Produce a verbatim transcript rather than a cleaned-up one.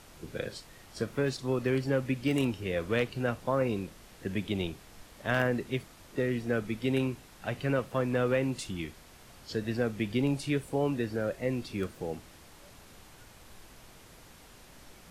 the verse. So first of all, there is no beginning here. Where can I find the beginning? And if there is no beginning, I cannot find no end to you. So there's no beginning to your form, there's no end to your form.